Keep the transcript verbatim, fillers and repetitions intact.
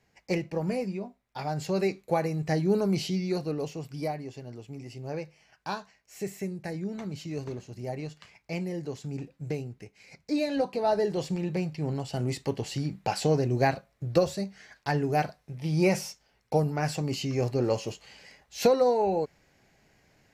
El promedio avanzó de cuarenta y un homicidios dolosos diarios en el dos mil diecinueve a sesenta y un homicidios dolosos diarios en el dos mil veinte. Y en lo que va del dos mil veintiuno, San Luis Potosí pasó del lugar doce al lugar diez con más homicidios dolosos. Solo